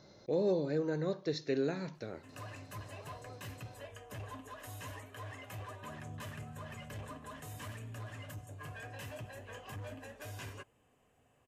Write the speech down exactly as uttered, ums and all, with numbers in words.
Oh, è una notte stellata!